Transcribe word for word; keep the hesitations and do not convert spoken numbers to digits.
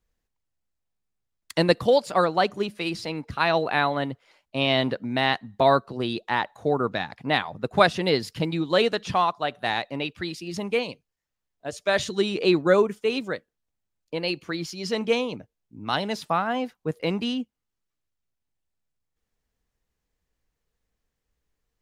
And the Colts are likely facing Kyle Allen and Matt Barkley at quarterback. Now, the question is, can you lay the chalk like that in a preseason game? Especially a road favorite in a preseason game. Minus five with Indy?